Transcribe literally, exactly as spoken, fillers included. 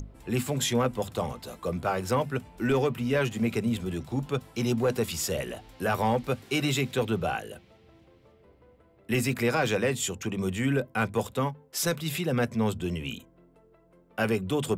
les fonctions importantes, comme par exemple le repliage du mécanisme de coupe et les boîtes à ficelles, la rampe et l'éjecteur de balles. Les éclairages à L E D sur tous les modules importants simplifient la maintenance de nuit. Avec d'autres